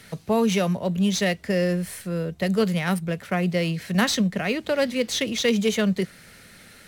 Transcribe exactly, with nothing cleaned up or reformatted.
Poziom obniżek w tego dnia, w Black Friday w naszym kraju to ledwie trzy przecinek sześć